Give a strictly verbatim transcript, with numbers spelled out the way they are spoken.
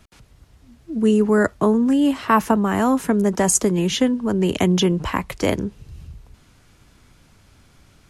We were only half a mile from the destination when the engine packed in.